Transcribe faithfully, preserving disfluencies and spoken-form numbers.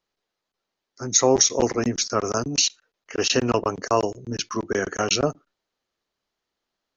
Tan sols els raïms tardans, creixent al bancal més proper a casa